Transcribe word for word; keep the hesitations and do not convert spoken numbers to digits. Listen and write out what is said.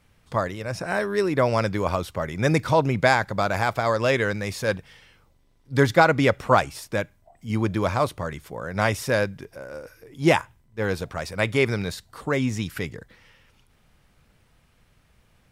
party. And I said, I really don't want to do a house party. And then they called me back about a half hour later and they said, there's got to be a price that you would do a house party for. And I said, uh, yeah, there is a price. And I gave them this crazy figure.